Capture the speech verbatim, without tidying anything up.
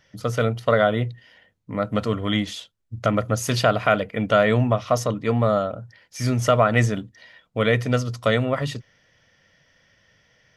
المسلسل اللي انت بتتفرج عليه ما, ما تقولهوليش، انت ما تمثلش على حالك. انت يوم ما حصل، يوم ما سيزون سبعة نزل ولقيت الناس بتقيمه وحش،